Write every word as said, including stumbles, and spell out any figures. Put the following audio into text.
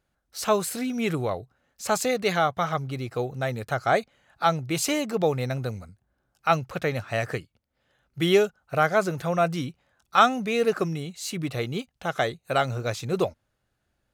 सावस्रि मिरुआव सासे देहा फाहामगिरिखौ नायनो थाखाय आं बेसे गोबाव नेनांदोंमोन, आं फोथायनो हायाखै! बेयो रागा जोंथावना दि आं बे रोखोमनि सिबिथायनि थाखाय रां होगासिनो दं!